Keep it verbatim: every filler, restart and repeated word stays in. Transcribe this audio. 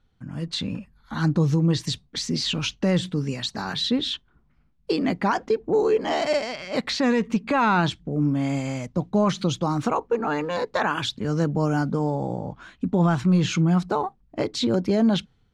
Έτσι, αν το δούμε στις, στις σωστές του διαστάσεις, είναι κάτι που είναι εξαιρετικά, ας πούμε, το κόστος το ανθρώπινο είναι τεράστιο, δεν μπορεί να το υποβαθμίσουμε αυτό, έτσι, ότι ένας